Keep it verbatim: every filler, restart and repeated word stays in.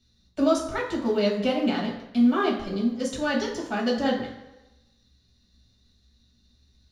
The most practical way of getting at it, in my opinion, is to identify the dead man.